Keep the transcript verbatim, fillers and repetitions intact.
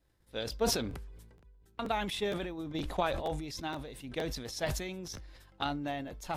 first button. And I'm sure that it would be quite obvious now that if you go to the settings and then tap